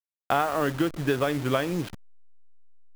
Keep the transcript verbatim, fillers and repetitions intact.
à un gars qui design du linge.